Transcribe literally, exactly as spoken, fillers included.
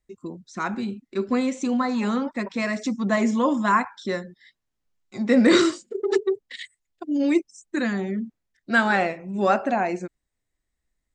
sabe? Eu conheci uma Ianca que era tipo da Eslováquia, entendeu? Muito estranho. Não, é, vou atrás.